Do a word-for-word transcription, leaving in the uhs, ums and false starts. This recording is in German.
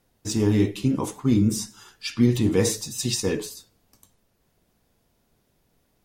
In der Serie "King of Queens" spielte West sich selbst.